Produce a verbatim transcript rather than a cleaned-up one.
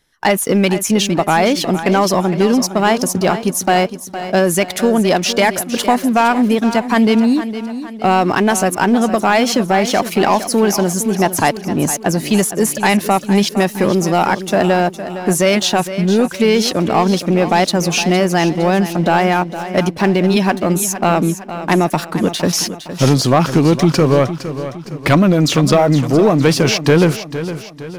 als im medizinischen Bereich und genauso auch im Bildungsbereich. Das sind ja auch die zwei äh, Sektoren, die am stärksten betroffen waren während der Pandemie. Ähm, anders als andere Bereiche, weil hier auch viel aufzuholen ist und es ist nicht mehr zeitgemäß. Also vieles ist einfach nicht mehr für unsere aktuelle Gesellschaft möglich und auch nicht, wenn wir weiter so schnell sein wollen. Von daher, äh, die Pandemie hat uns ähm, einmal wachgerüttelt. Hat uns wachgerüttelt, aber kann man denn schon sagen, wo, an welcher Stelle